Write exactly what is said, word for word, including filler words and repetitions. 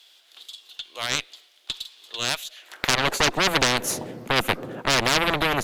Right, left, kind of looks like river dance. Perfect. All right, now we're going to go in the